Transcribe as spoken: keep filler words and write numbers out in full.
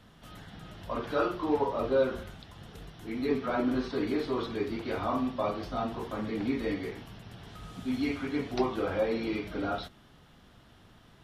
और कल को अगर इंडियन प्राइम मिनिस्टर ये सोच ले जी कि हम पाकिस्तान को फंडिंग नहीं देंगे तो ये क्रिकेट बोर्ड जो है ये कोलैप्स